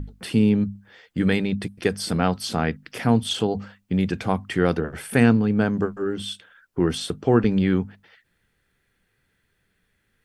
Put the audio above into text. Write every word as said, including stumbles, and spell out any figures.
team. You may need to get some outside counsel. You need to talk to your other family members who are supporting you.